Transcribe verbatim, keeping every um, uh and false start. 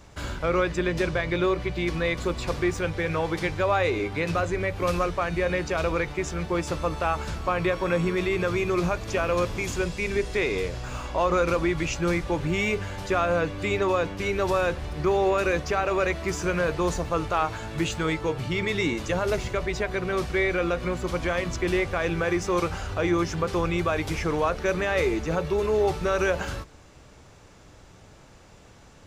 Royal challenger Bengaluru की team ने एक सौ छब्बीस रन पे नौ विकेट गंवाए। गेंदबाजी में क्रोनवाल पांड्या ने चार ओवर इक्कीस रन कोई सफलता पांड्या को नहीं मिली। नवीन उल हक चार ओवर तीस रन तीन विकेटें और रवि बिश्नोई को भी चार तीन ओवर तीन ओवर दो ओवर चार ओवर इक्कीस रन दो सफलता बिश्नोई को भी मिली। जहां लक्ष्य का पीछा करने उतरे लखनऊ सुपर जायंट्स के लिए काइल मैरिस और आयुष बतौनी बारी की शुरुआत करने आए, जहां दोनों ओपनर